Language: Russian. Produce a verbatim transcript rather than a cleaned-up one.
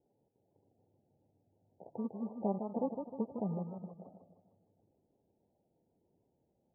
Тут Стартрек бесконечность.